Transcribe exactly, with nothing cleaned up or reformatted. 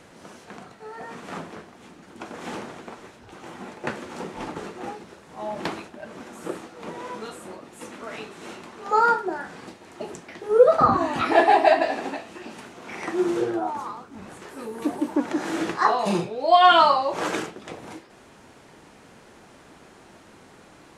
Oh my goodness. This looks crazy. Mama, it's cool. Cool. It's cool. Oh, whoa.